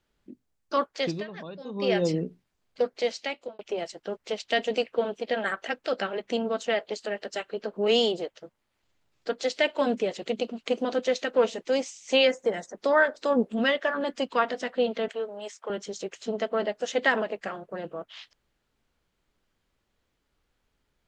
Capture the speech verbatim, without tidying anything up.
তোর চেষ্টা সেগুলো না হয়তো কমতি হয়ে আছে, যাবে। তোর চেষ্টায় কমতি আছে, তোর চেষ্টা যদি কমতিটা না থাকতো তাহলে তিন বছর অ্যাটলিস্ট তোর একটা চাকরি তো হয়েই যেত। তোর চেষ্টায় কমতি আছে, তুই ঠিক ঠিক মতো চেষ্টা করিস না, তুই সিরিয়াসলি আসছে তোর তোর ঘুমের কারণে তুই কয়টা চাকরি ইন্টারভিউ মিস করেছিস একটু চিন্তা করে দেখতো, সেটা আমাকে কাউন্ট করে বল।